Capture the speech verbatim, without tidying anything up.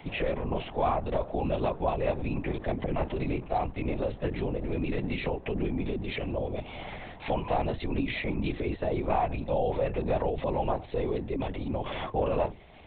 C'era una squadra con la quale ha vinto il campionato dilettanti nella stagione duemiladiciotto duemiladiciannove. Fontana si unisce in difesa ai vari Ovet, Garofalo, Mazzeo e De Marino. Ora la